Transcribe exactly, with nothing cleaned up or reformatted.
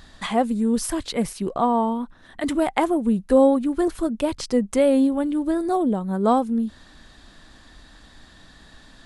have you such as you are, and wherever we go you will forget the day when you will no longer love me.